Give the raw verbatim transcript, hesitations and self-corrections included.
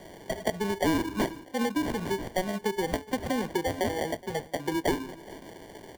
stabilità, ma se ne dice giustamente che non si dà la stabilità.